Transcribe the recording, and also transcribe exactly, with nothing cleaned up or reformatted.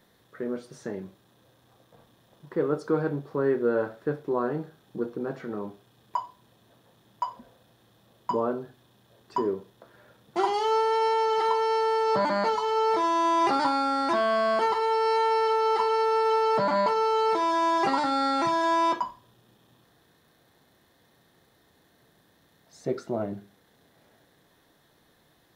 pretty much the same. Okay, let's go ahead and play the fifth line with the metronome. One, two. Sixth line.